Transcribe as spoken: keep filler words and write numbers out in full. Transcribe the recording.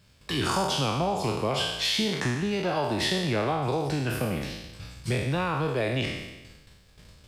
in godsnaam mogelijk was, circuleerde al decennia lang rond in de familie. Met name bij Nin.